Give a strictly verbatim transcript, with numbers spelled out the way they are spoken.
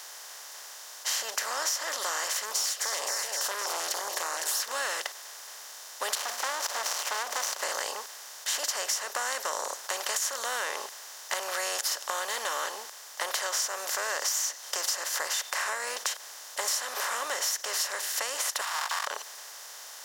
She draws her life and strength from reading God's Word. When she feels her strongest feeling, she takes her Bible and gets alone and reads on and on until some verse gives her fresh courage and some promise gives her faith to hold on.